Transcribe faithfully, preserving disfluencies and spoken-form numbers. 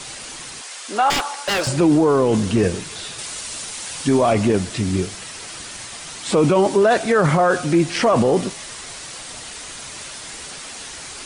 Not as the world gives, do I give to you. So don't let your heart be troubled,